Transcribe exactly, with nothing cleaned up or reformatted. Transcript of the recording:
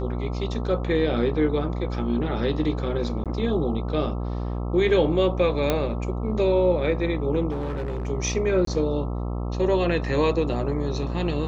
이렇게 키즈 카페에 아이들과 함께 가면은 아이들이 그 안에서 막 뛰어노니까 오히려 엄마 아빠가 조금 더 아이들이 노는 동안에는 좀 쉬면서 서로 간에 대화도 나누면서 하는